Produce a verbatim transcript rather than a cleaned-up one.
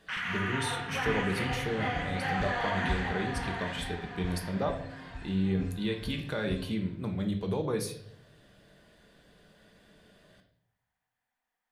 Дивлюсь, що роблять інші стендап-коміки українські, в тому числі підпільний стендап. І є кілька, які ну, мені подобаються.